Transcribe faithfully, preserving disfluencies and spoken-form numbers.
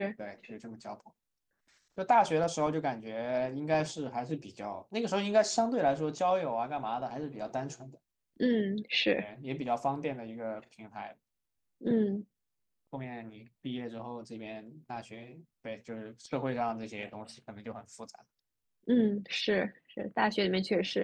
对，可以这么交朋友。就大学的时候就感觉应该是还是比较，那个时候应该相对来说交友啊干嘛的还是比较单纯的。嗯，是，也比较方便的一个平台。嗯，后面你毕业之后，这边大学对，就是社会上这些东西可能就很复杂。嗯，是是，大学里面确实